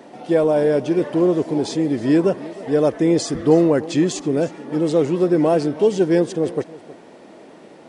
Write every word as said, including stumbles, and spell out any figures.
que ela é a diretora do Comecinho de Vida e ela tem esse dom artístico, né? E nos ajuda demais em todos os eventos que nós participamos.